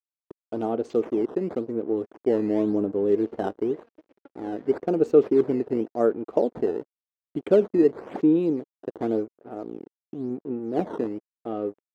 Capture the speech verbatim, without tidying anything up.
an odd association, something that we'll explore more in one of the later chapters. Uh, this kind of association between art and culture, because you had seen a kind of um, meshing of